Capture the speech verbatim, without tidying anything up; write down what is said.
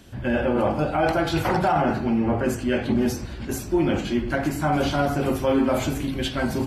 Europy, ale także fundament Unii Europejskiej, jakim jest spójność, czyli takie same szanse rozwoju dla wszystkich mieszkańców